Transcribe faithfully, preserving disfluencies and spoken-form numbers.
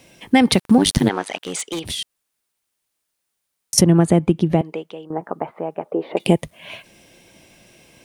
Nem csak most, hanem az egész év. Köszönöm az eddigi vendégeimnek a beszélgetéseket.